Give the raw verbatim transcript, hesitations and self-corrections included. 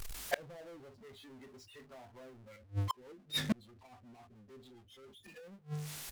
As always, let's make sure we get this kicked off right. Because we're talking about the digital church today.